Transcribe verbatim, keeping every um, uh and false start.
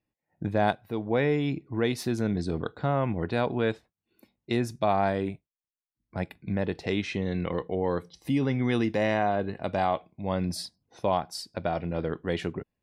that the way racism is overcome or dealt with is by like meditation or, or feeling really bad about one's thoughts about another racial group.